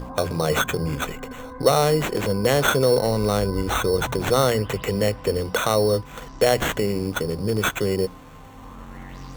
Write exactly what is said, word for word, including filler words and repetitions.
of Meister Music. Rise is a national online resource designed to connect and empower backstage and administrative